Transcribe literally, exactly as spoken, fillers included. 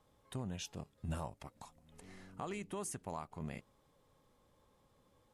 to nešto naopako. Ali i to se polako menja.